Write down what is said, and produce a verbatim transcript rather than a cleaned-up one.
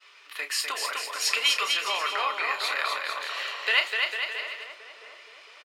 Textår. Skrik om det vardagliga, säger jag. Berätt, berätt, berätt.